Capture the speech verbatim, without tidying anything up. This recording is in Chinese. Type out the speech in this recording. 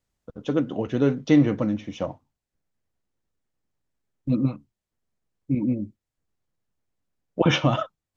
这个我觉得坚决不能取消。嗯嗯嗯嗯，为什么？